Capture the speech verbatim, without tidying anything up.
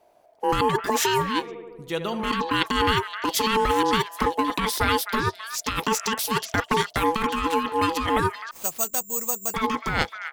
ਮੈਨੂੰ ਖੁਸ਼ੀ ਹੋਈ ਜਦੋਂ ਮੈਂ ਪਿਛਲੇ ਮਹੀਨੇ ਸਫਲਤਾਪੂਰਵਕ